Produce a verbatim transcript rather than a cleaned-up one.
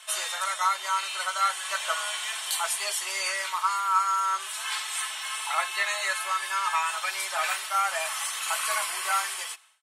सकल कार्यानुग्रहदा सिद्धर्थम अस्य श्रेः महान् आंजनेय स्वामिनः नवनीत अलंकार अर्चन पूजाञ्जलि